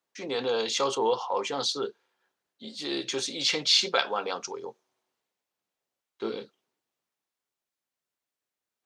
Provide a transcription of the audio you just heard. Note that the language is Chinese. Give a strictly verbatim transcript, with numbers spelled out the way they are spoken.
去年的销售额好像是一就是一千七百万辆左右。对。